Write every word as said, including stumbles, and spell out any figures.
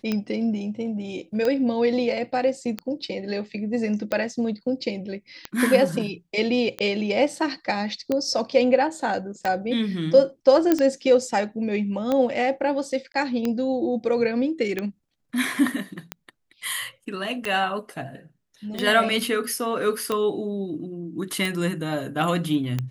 Entendi, entendi. Meu irmão, ele é parecido com o Chandler. Eu fico dizendo, tu parece muito com o Chandler. Porque, assim, ele, ele é sarcástico, só que é engraçado, sabe? Uhum. To- todas as vezes que eu saio com meu irmão, é para você ficar rindo o programa inteiro. Que legal, cara. Não é? Geralmente eu que sou, eu que sou o, o, o Chandler da, da rodinha.